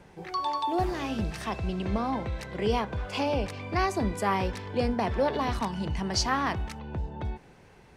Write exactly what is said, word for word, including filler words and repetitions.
ลวดลายหินขัดมินิมอลเรียบเท่น่าสนใจเรียนแบบลวดลายของหินธรรมชาติ